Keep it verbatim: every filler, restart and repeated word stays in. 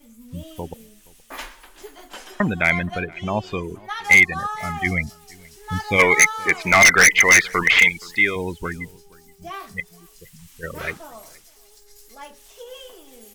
from the diamond, but it can also aid in its undoing. And so it, it's not a great choice for machining steels where you make material like